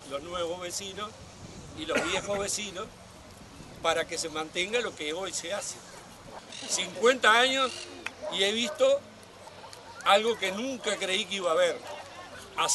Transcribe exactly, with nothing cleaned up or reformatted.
los nuevos vecinos y los viejos vecinos para que se mantenga lo que hoy se hace. cincuenta años y he visto algo que nunca creí que iba a haber.